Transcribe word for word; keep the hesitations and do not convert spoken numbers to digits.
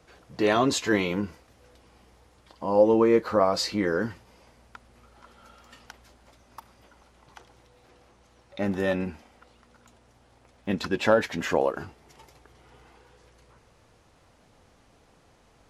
downstream all the way across here, and then into the charge controller.